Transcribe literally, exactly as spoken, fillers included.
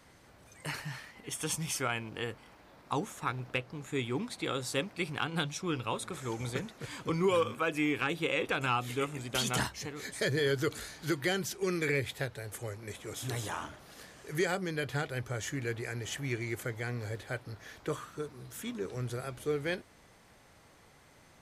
Ist das nicht so ein äh, Auffangbecken für Jungs, die aus sämtlichen anderen Schulen rausgeflogen sind? Und nur weil sie reiche Eltern haben, dürfen sie dann nach Shadow... so, so ganz Unrecht hat dein Freund nicht, Justus. Na ja. Wir haben in der Tat ein paar Schüler, die eine schwierige Vergangenheit hatten. Doch äh, viele unserer Absolventen